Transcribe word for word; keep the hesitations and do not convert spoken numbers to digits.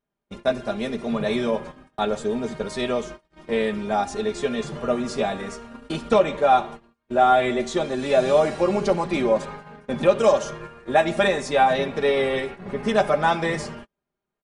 instantes también de cómo le ha ido a los segundos y terceros en las elecciones provinciales. Histórica la elección del día de hoy por muchos motivos. Entre otros, la diferencia entre Cristina Fernández